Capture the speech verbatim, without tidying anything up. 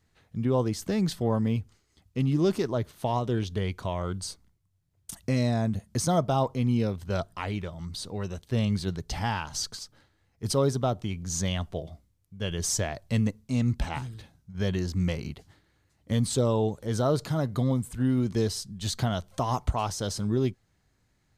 and do all these things for me. And you look at like Father's Day cards, and it's not about any of the items or the things or the tasks. It's always about the example that is set and the impact mm. that is made. And so as I was kind of going through this just kind of thought process and really